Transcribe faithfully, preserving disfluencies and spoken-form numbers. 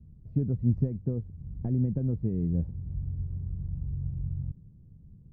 y otros insectos alimentándose de ellas.